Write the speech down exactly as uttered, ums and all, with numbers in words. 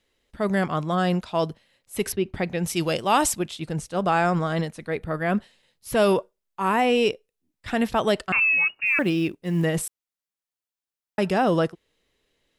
program online called Six-Week Pregnancy Weight Loss, which you can still buy online. It's a great program. So I kind of felt like I'm pretty in this. I go like